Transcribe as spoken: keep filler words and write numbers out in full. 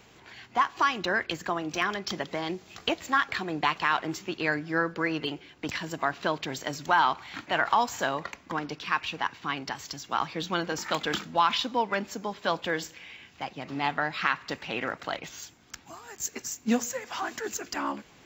That fine dirt is going down into the bin. It's not coming back out into the air you're breathing because of our filters as well that are also going to capture that fine dust as well. Here's one of those filters, washable, rinsable filters that you never have to pay to replace. Well, it's, it's, you'll save hundreds of dollars.